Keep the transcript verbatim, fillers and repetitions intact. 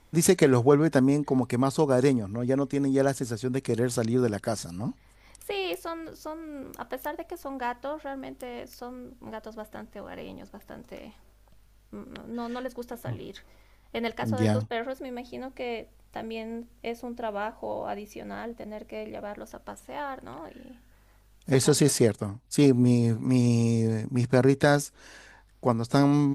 Dice que los vuelve también como que más hogareños, ¿no? Ya no tienen ya la sensación de querer salir de la casa, ¿no? Sí, son, son, a pesar de que son gatos, realmente son gatos bastante hogareños, bastante, no, no les gusta salir. En el caso de Ya. los perros, me imagino que también es un trabajo adicional tener que llevarlos a pasear, ¿no? Y Eso sí es sacarlos. cierto. Sí, mi, mi- mis perritas cuando están